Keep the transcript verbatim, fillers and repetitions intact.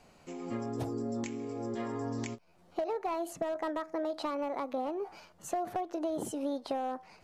Hello guys, welcome back to my channel again. So for today's video,